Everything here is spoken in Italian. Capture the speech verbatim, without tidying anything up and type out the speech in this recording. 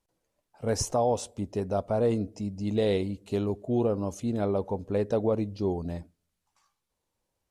Resta ospite da parenti di lei che lo curano fino alla completa guarigione.